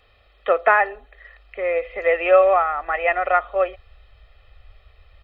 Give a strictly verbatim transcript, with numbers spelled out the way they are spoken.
total que se le dio a Mariano Rajoy